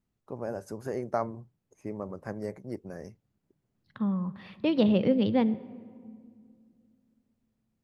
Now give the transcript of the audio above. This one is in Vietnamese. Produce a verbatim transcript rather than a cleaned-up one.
có vẻ là Xuân sẽ yên tâm khi mà mình tham gia cái dịp này. Ờ, nếu vậy thì Uyên nghĩ là